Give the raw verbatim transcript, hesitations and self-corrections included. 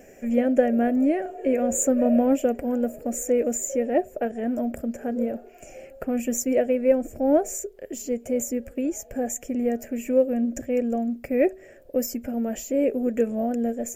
Je viens d'Allemagne et en ce moment j'apprends le français au C I R E F à Rennes en Bretagne. Quand je suis arrivée en France, j'étais surprise parce qu'il y a toujours une très longue queue au supermarché ou devant le restaurant.